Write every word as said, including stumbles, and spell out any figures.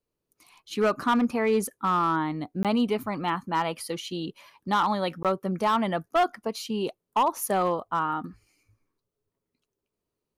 She wrote commentaries on many different mathematics. So she not only like wrote them down in a book, but she also um,